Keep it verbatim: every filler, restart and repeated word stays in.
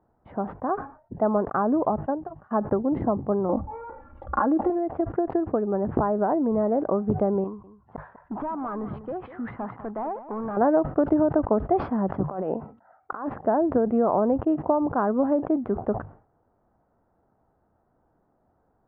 সস্তা, তেমন আলু অত্যন্ত খাদ্যগুণ সম্পন্ন। আলুতে রয়েছে প্রচুর পরিমাণে ফাইবার, মিনারেল ও ভিটামিন, যা মানুষকে সুস্বাস্থ্য দেয় ও নানা রোগ প্রতিহত করতে সাহায্য করে। আজকাল যদিও অনেকেই কম কার্বোহাইড্রেট যুক্ত